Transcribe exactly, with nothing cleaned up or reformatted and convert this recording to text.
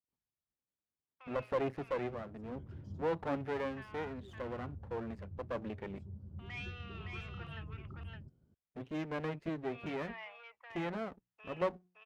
मतलब शरीफ से शरीफ आदमी हूँ, वो कॉन्फिडेंस से इंस्टाग्राम खोल नहीं सकता पब्लिकली। नहीं बिल्कुल नहीं, बिल्कुल नहीं। क्योंकि मैंने एक चीज देखी है कि है ना, मतलब